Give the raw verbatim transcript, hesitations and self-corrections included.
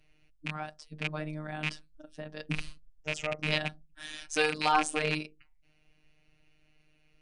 Right, so you've been waiting around a fair bit. That's right. Yeah. So lastly,